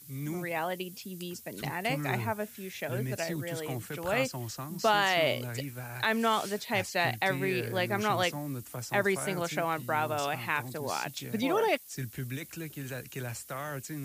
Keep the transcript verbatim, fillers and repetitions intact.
reality T V fanatic. I have a few shows that I really enjoy, but I'm not the type that every like I'm not like every single show on Bravo I have to watch. But you know what I? C'est le public là qui est la star, tu sais.